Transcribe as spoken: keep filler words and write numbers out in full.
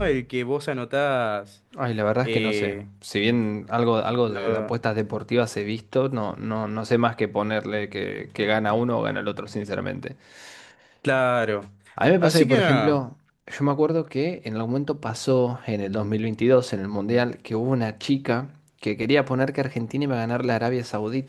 el que vos anotás. Ay, la verdad es que no sé. eh, Si bien algo, algo de la- apuestas deportivas he visto, no, no, no sé más que ponerle que, que gana uno o gana el otro, sinceramente. claro. A mí me pasa que, Así que por nada. ejemplo, yo me acuerdo que en algún momento pasó en el dos mil veintidós, en el Mundial, que hubo una chica que quería poner que Argentina iba a ganar la Arabia Saudita.